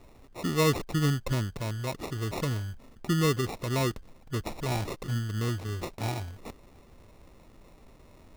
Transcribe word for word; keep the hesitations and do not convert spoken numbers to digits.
She was too intent on what she was saying to notice the light which flashed in the Major's eyes.